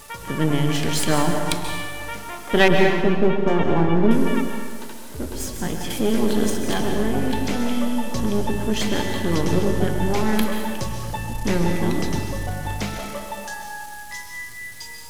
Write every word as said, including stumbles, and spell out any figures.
of an inch or so. Did I just simply start winding? Oops, my tail just got away from me. I need to push that through a little bit more. There we go.